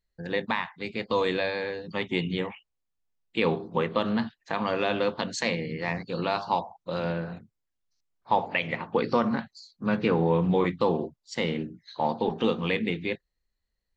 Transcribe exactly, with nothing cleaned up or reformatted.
lên bảng vì cái tôi là nói chuyện nhiều, kiểu cuối tuần á, xong rồi là lớp hắn sẽ là kiểu là họp ờ, họp đánh giá cuối tuần á, mà kiểu mỗi tổ sẽ có tổ trưởng lên để viết